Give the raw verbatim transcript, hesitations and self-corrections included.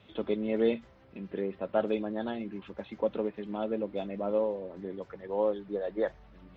visto que nieve entre esta tarde y mañana incluso casi cuatro veces más de lo que ha nevado, de lo que nevó el día de ayer.